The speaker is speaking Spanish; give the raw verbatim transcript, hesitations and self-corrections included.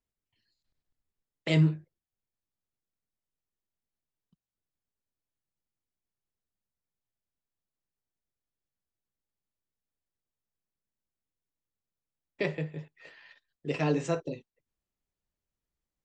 Em, Deja el desastre.